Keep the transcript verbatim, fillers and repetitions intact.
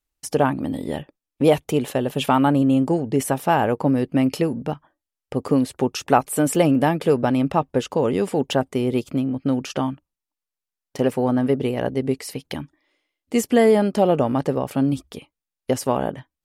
restaurangmenyer. Vid ett tillfälle försvann han in i en godisaffär och kom ut med en klubba. På Kungsportsplatsen slängde han klubban i en papperskorg och fortsatte i riktning mot Nordstan. Telefonen vibrerade i byxfickan. Displayen talade om att det var från Nicky. Jag svarade.